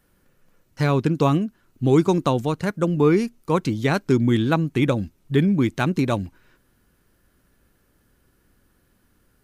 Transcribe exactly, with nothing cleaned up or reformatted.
Theo tính toán, mỗi con tàu vỏ thép đóng mới có trị giá từ mười lăm tỷ đồng đến mười tám tỷ đồng.